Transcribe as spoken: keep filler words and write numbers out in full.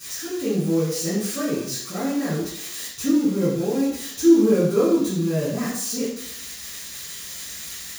Scripting voice and phrase crying out, to her boy, to her, go to her, that's it.